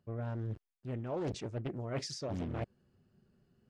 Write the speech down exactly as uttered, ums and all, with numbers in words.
your um your knowledge of a bit more exercise. Mm.